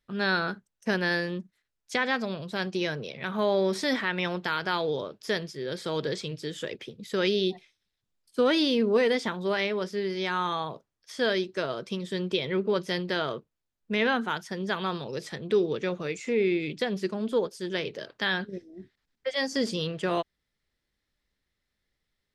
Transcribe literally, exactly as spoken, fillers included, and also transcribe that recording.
那可能加加总总算第二年，然后是还没有达到我正职的时候的薪资水平，所以，所以我也在想说，诶，我是不是要设一个停损点？如果真的没办法成长到某个程度，我就回去正职工作之类的。但这件事情就